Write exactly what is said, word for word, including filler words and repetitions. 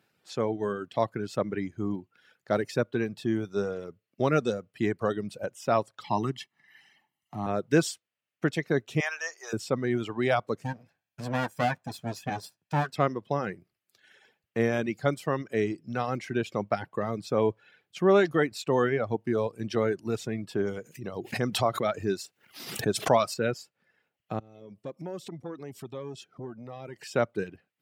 So we're talking to somebody who got accepted into the one of the P A programs at South College. Uh, this particular candidate is somebody who was a reapplicant. As a matter of fact, this was his third time applying. And he comes from a non-traditional background. So it's really a great story. I hope you'll enjoy listening to, you know, him talk about his his process. Um, but most importantly, for those who are not accepted,